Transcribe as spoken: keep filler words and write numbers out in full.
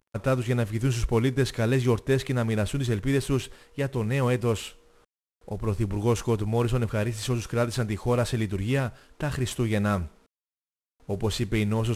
τους για να ευχηθούν στους πολίτες καλές γιορτές και να μοιραστούν τις ελπίδες τους για το νέο έτος. Ο Πρωθυπουργός Σκοτ Μόρισον ευχαρίστησε όσους κράτησαν τη χώρα σε λειτουργία τα Χριστούγεννα. Όπως είπε η νόσος